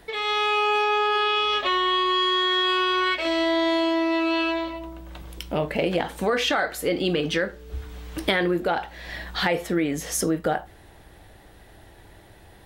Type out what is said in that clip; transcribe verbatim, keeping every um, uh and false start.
Okay, yeah, four sharps in E major, and we've got high threes, so we've got